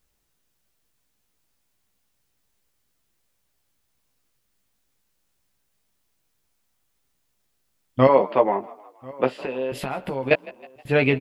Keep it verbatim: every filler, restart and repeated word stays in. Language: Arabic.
اه طبعا. بس آه، ساعات هو بيعمل كتيرة جدا.